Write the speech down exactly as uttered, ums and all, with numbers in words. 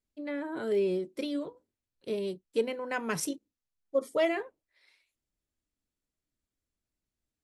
harina de trigo, eh, tienen una masita por fuera.